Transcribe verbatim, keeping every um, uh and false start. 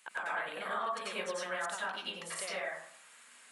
A party, and all the tables around stopped eating to stare.